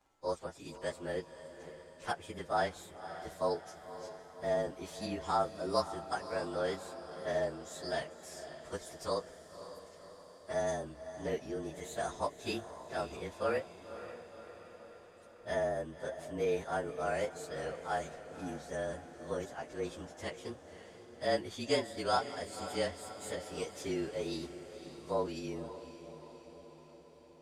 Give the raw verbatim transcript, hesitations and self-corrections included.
automatic is best mode. Capture device, default. Um, if you have a lot of background noise, um, select push to talk. Um, note you'll need to set a hotkey down here for it. Um, but for me, I'm alright, so I use uh, voice activation detection. Um, if you're going to do that, I suggest setting it to a volume